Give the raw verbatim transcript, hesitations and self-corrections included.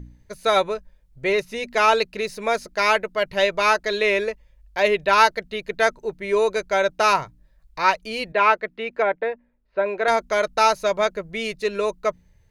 ग्राहकसब बेसीकाल Christmas card पठयबाक लेल एहि डाक टिकटक उपयोग करताह, आ ई डाक टिकट सङ्ग्रहकर्तासभक बीच लोकप्रिय भऽ गेल अछि।